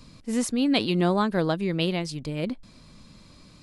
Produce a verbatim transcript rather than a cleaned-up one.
Does this mean that you no longer love your mate as you did?